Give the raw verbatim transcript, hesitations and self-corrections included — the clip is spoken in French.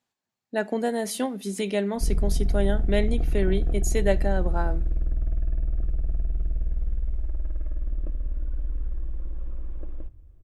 La condamnation vise également ses concitoyens Melnik Ferry et Tzedaka Abraham.